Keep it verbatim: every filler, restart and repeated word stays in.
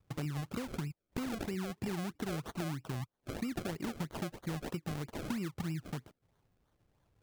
Там вопросы тоже примут родственники. Цифра их отсутствия вступает в силу принцип.